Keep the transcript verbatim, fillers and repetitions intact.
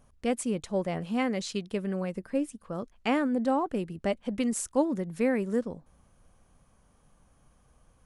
Betsy had told Aunt Hannah she had given away the crazy quilt and the doll baby, but had been scolded very little.